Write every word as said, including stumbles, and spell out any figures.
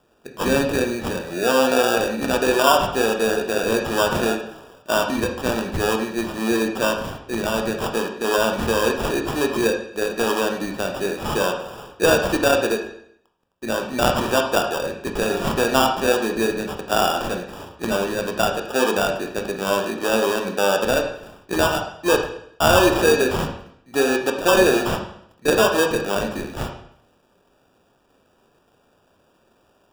Just you know, they lost the the the Edgewater. Um, he's coming good. He's just really tough. You know, just the the um, so it's it's legit that they'll run these like this. So yeah, it's too bad that it, you know, notches up that way because they're not very good against the pass, and you know, you have the guys that quarterback is such a ball, he's really in the ball. But that, you know, look, I always say this: the the players, they don't look at rankings.